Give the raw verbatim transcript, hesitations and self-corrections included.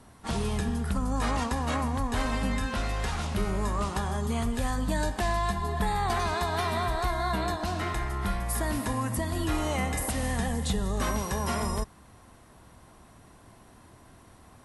天空多亮，摇摇荡荡，散步在月色中。